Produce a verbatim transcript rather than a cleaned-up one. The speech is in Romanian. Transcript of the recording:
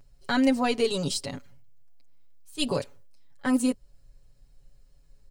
Am nevoie de liniște. Sigur, anxietate